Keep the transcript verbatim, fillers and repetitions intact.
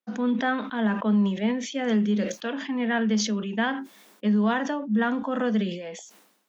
apuntan a la connivencia del director general de Seguridad, Eduardo Blanco Rodríguez.